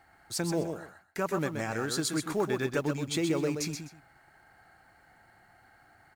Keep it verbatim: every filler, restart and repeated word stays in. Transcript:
and more. Government Matters is recorded at W J L A T.